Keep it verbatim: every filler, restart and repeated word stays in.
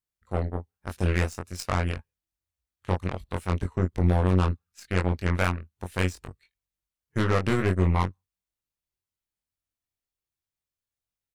Kongo efter en resa till Sverige. Klockan åtta femtiosju på morgonen skrev hon till en vän på Facebook. Hur har du det, gumman?